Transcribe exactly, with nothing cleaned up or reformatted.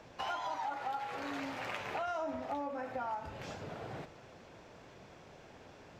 Oh, oh my God.